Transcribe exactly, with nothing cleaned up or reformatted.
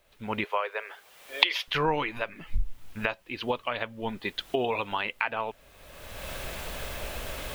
modify them, destroy them. That is what I have wanted all my adult